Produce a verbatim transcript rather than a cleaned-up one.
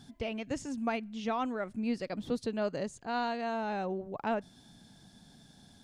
Dang it, this is my genre of music. I'm supposed to know this. Uh, uh, uh